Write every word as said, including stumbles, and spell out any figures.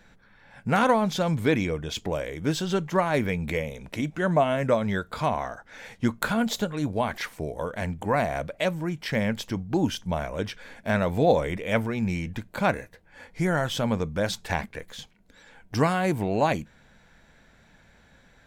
Not on some video display. This is a driving game. Keep your mind on your car. You constantly watch for and grab every chance to boost mileage and avoid every need to cut it. Here are some of the best tactics. Drive light.